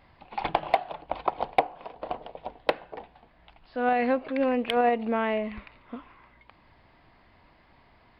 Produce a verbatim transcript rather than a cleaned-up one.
So I hope you enjoyed my